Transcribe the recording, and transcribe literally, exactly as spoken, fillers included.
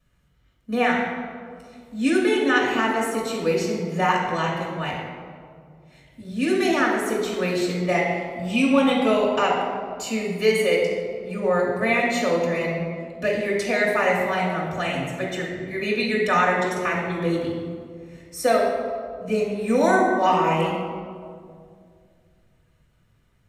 Now, you may not have a situation that black and white. You may have a situation that you want to go up to visit your grandchildren, but you're terrified of flying on planes, but your, your, maybe your daughter just had a new baby. So then your why